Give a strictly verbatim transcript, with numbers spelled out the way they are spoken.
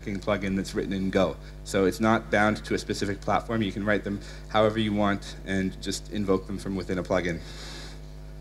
plugin that's written in Go. So it's not bound to a specific platform. You can write them however you want and just invoke them from within a plugin.